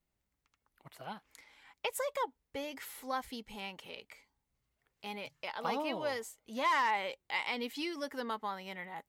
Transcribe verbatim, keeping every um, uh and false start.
What's that? It's like a big fluffy pancake. And it, like oh. it was, yeah, and if you look them up on the internet,